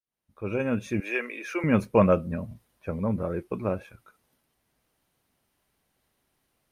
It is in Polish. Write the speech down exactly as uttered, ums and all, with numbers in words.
"Korzeniąc się w ziemi i szumiąc ponad nią, ciągną dalej Podlasiak."